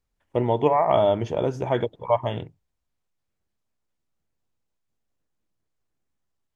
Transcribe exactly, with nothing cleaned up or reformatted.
فالموضوع آه، مش ألذ حاجة بصراحة يعني.